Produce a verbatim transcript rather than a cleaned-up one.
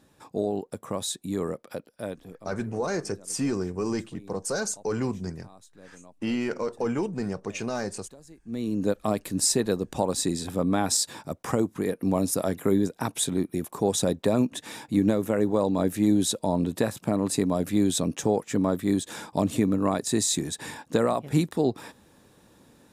all across Europe. At, at, а відбувається цілий великий процес олюднення. І олюднення починається... Does it mean that I consider the policies of Hamas appropriate and ones that I agree with? Absolutely, of course I don't. You know very well my views on the death penalty, my views on torture, my views on human rights issues. There are people...